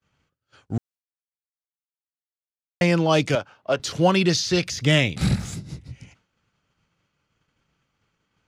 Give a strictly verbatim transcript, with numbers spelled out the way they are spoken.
In like a, a twenty to six game.